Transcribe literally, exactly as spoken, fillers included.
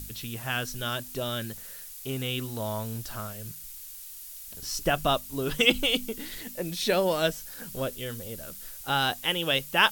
which he has not done in a long time. Step up, Louis, and show us what you're made of. Uh, anyway, that